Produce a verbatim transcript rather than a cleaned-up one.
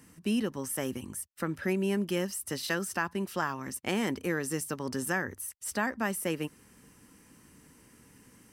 Beatable savings, from premium gifts to show-stopping flowers and irresistible desserts. Start by saving